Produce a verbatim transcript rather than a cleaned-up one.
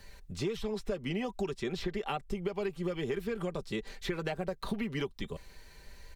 যে সংস্থায় বিনিয়োগ করেছেন সেটি আর্থিক ব্যাপারে কিভাবে হেরফের ঘটাচ্ছে সেটা দেখাটা খুবই বিরক্তিকর।